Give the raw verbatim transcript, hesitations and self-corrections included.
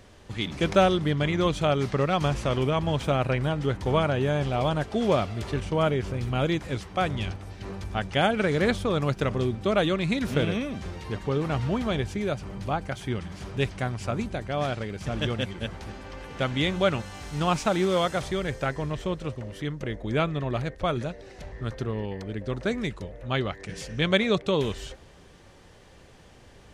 ¿Qué tal? Bienvenidos al programa. Saludamos a Reinaldo Escobar allá en La Habana, Cuba, Michelle Suárez en Madrid, España. Acá el regreso de nuestra productora Johnny Hilfer, mm. después de unas muy merecidas vacaciones. Descansadita acaba de regresar Johnny Hilfer. También, bueno, no ha salido de vacaciones, está con nosotros, como siempre, cuidándonos las espaldas, nuestro director técnico, May Vázquez. Bienvenidos todos.